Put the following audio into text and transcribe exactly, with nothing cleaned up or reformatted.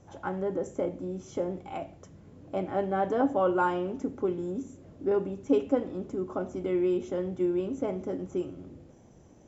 under the Sedition Act and another for lying to police will be taken into consideration during sentencing